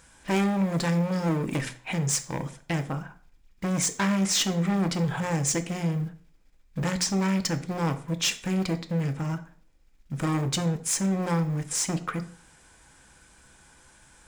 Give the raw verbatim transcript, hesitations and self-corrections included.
Fain would I know if henceforth ever these eyes shall read in hers again that light of love which faded never, though dimmed so long with secret